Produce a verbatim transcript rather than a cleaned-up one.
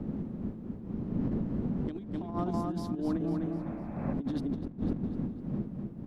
Can we pause this morning and just